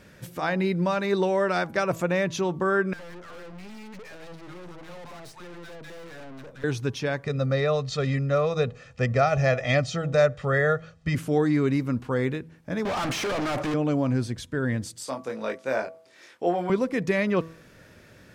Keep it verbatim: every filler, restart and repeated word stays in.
If I need money, Lord, I've got a financial burden. Here's the check in the mail. So you know that, that God had answered that prayer before you had even prayed it. Anyway, I'm sure I'm not the only one who's experienced something like that. Well, when we look at Daniel